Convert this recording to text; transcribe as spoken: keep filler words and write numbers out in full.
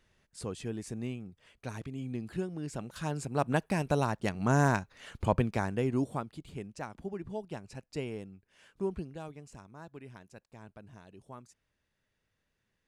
Social Listening กลายเป็นอีกหนึ่งเครื่องมือสำคัญสำหรับนักการตลาดอย่างมากเพราะเป็นการได้รู้ความคิดเห็นจากผู้บริโภคอย่างชัดเจนรวมถึงเรายังสามารถบริหารจัดการปัญหาหรือความ